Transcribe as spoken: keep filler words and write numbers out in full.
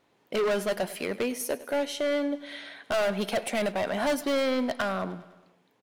it was like a fear-based aggression. Um, he kept trying to bite my husband. Um,